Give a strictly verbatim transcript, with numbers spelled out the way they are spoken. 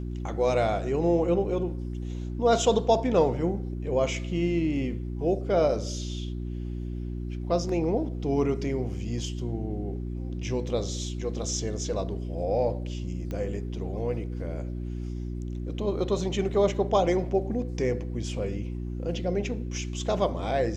Agora, eu não, eu, não, eu não... Não é só do pop não, viu? Eu acho que poucas... Quase nenhum autor eu tenho visto de outras, de outras cenas, sei lá, do rock, da eletrônica. Eu tô, eu tô sentindo que eu acho que eu parei um pouco no tempo com isso aí. Antigamente eu buscava mais,